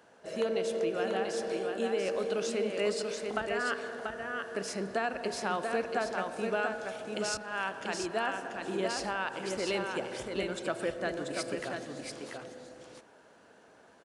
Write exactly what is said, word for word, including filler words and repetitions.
privadas y de otros entes para, para presentar esa oferta atractiva, esa calidad y esa excelencia de nuestra oferta turística.